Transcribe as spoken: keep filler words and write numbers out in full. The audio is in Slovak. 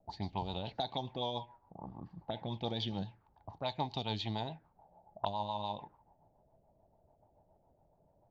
musím povedať. V takomto, v takomto režime. V takomto režime. A